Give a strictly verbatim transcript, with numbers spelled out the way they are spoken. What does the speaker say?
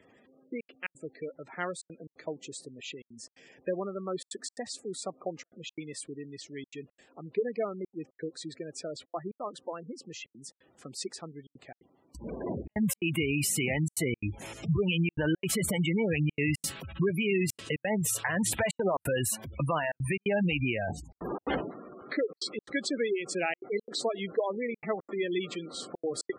big advocate of Harrison and Colchester machines. They're one of the most successful subcontract machinists within this region. I'm going to go and meet with Cooks, who's going to tell us why he likes buying his machines from six hundred U K. M T D C N C, bringing you the latest engineering news, reviews, events and special offers via video media. Cooks, it's good to be here today. It looks like you've got a really healthy allegiance for six